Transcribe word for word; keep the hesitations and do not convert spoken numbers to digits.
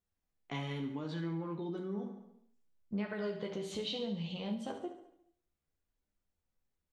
And was there one golden rule? Never leave the decision in the hands of the